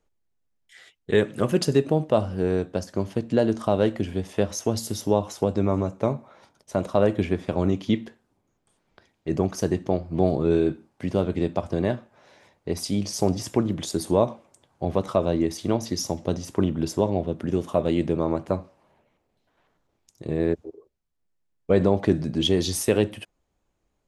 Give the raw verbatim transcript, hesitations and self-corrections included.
Euh, en fait, ça dépend pas, euh, parce qu'en fait, là, le travail que je vais faire soit ce soir, soit demain matin, c'est un travail que je vais faire en équipe, et donc ça dépend. Bon, euh, plutôt avec des partenaires. Et s'ils sont disponibles ce soir, on va travailler. Sinon, s'ils sont pas disponibles le soir, on va plutôt travailler demain matin. Euh, ouais, donc d- d- j'ai- j'essaierai tout.